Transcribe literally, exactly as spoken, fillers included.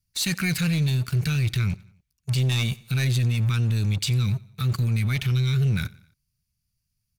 सेक्रेटारिनो खोन्थाहैथां दिनै रायजोनि बान्दो मिटिंआव आंखौ नेबाय थानाङा होनना।